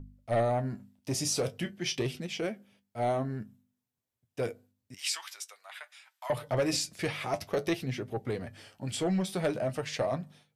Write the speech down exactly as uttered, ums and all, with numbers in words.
Ähm, das ist so ein typisch technische. Ähm, der, ich suche das dann nachher. Auch, aber das ist für hardcore technische Probleme. Und so musst du halt einfach schauen,